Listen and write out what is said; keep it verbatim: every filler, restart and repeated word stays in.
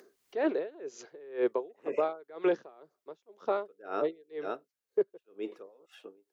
כן, ארז, ברוך הבא גם לך, מה שלומך? תודה, תודה, שלומי טוב, שלומי טוב.